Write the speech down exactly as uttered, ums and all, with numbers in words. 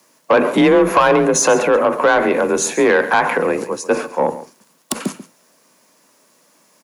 But even finding the center of gravity of the sphere accurately was difficult.